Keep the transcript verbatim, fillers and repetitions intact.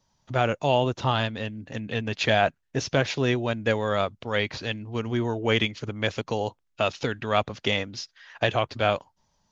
about it all the time in in, in the chat, especially when there were uh, breaks and when we were waiting for the mythical uh, third drop of games. I talked about